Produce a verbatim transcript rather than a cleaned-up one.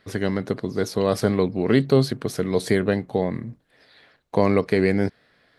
Básicamente, pues de eso hacen los burritos y pues se los sirven con, con lo que vienen.